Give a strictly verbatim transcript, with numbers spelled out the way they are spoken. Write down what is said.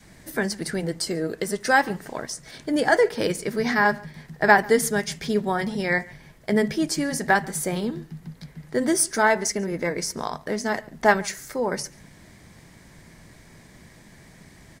difference between the two is a driving force. In the other case, if we have about this much P one here, and then P two is about the same, then this drive is going to be very small. There's not that much force.